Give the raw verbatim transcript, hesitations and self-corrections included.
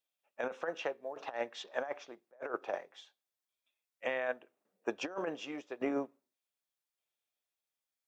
And the French had more tanks and actually better tanks. And the Germans used a new